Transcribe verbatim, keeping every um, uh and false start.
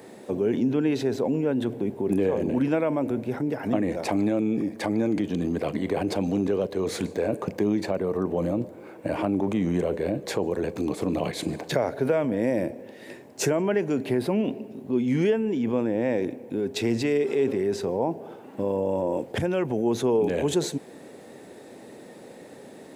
인도네시아에서 억류한 적도 있고 그래서 네네. 우리나라만 그렇게 한 게 아닙니다. 아니 작년 작년 기준입니다. 이게 한참 문제가 되었을 때 그때의 자료를 보면 한국이 유일하게 처벌을 했던 것으로 나와 있습니다. 자, 그 다음에 지난번에 그 개성 그 유엔 이번에 그 제재에 대해서 어, 패널 보고서 네. 보셨습니까?